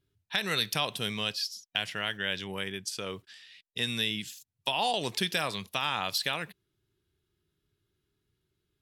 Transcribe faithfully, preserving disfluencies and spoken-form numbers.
hadn't really talked to him much after I graduated. So in the fall of two thousand five, Skyler